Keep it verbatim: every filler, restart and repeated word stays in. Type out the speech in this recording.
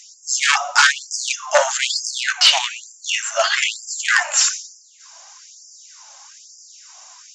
U I over U T.